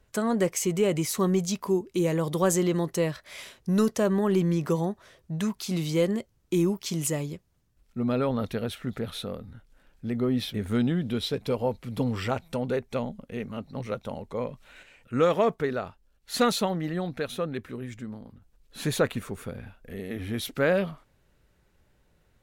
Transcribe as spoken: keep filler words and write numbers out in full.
d'accéder à des soins médicaux et à leurs droits élémentaires, notamment les migrants, d'où qu'ils viennent et où qu'ils aillent. Le malheur n'intéresse plus personne. L'égoïsme est venu de cette Europe dont j'attendais tant, et maintenant j'attends encore. L'Europe est là. cinq cents millions de personnes les plus riches du monde. C'est ça qu'il faut faire. Et j'espère